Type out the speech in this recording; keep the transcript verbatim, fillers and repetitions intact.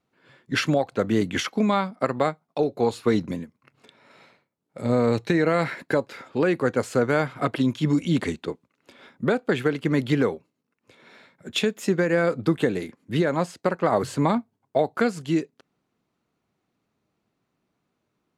išmoktą bejėgiškumą arba aukos vaidmenį. Tai yra, kad laikote save aplinkybių įkaitu. Bet pažvelkime giliau. Čia atsiveria du keliai. Vienas per klausimą, o kasgi